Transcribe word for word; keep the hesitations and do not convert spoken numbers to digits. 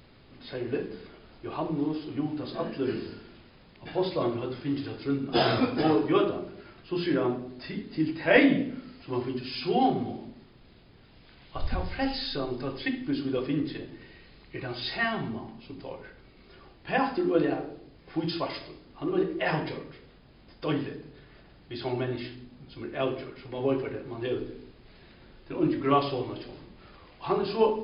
særligt. Johannes og Judas, alle apostlene hadde finnet seg trunna og jødene. Så sier han til, til deg som har finnet så at ta frelsen, ta tryggvis vi da finnes er den samme som tar. Peter er det kvidsvarsten. Han er det avgjørt. Døylig. Vi som mennesker som er avgjørt, som man var for det, man lever det. Det er ikke grasånda sånn. Og han er så